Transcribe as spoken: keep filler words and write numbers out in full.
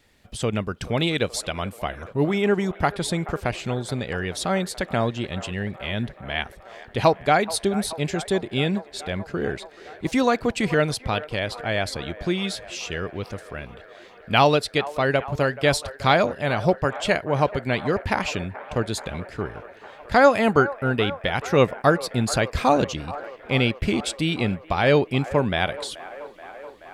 Episode number twenty-eight of STEM on Fire, where we interview practicing professionals in the area of science, technology, engineering, and math to help guide students interested in STEM careers. If you like what you hear on this podcast, I ask that you please share it with a friend. Now let's get fired up with our guest, Kyle, and I hope our chat will help ignite your passion towards a STEM career. Kyle Ambert earned a Bachelor of Arts in Psychology and a P H D in Bioinformatics.